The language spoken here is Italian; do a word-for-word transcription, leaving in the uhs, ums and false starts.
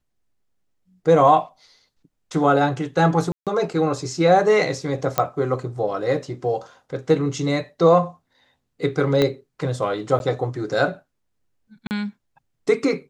Però ci vuole anche il tempo, secondo me, che uno si siede e si mette a fare quello che vuole, tipo per te l'uncinetto e per me, che ne so, i giochi al computer. Mm. Te che